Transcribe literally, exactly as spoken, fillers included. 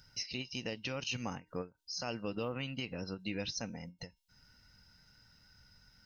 scritti da George Michael, salvo dove indicato diversamente.